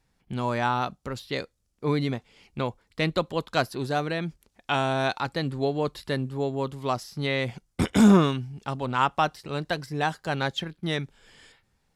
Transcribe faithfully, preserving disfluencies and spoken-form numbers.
No ja proste uvidíme. No, tento podcast uzavriem a, a ten dôvod, ten dôvod vlastne, alebo nápad, len tak zľahka načrtnem.